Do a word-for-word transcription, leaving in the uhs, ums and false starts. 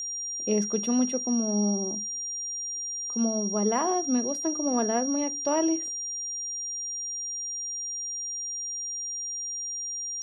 Escucho mucho como, como baladas, me gustan como baladas muy actuales.